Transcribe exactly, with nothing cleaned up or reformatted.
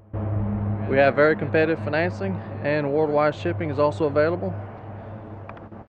We have very competitive financing, and worldwide shipping is also available.